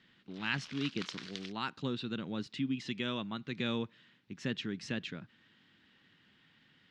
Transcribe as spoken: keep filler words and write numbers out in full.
last week. It's a lot closer than it was two weeks ago, a month ago, et cetera, et cetera.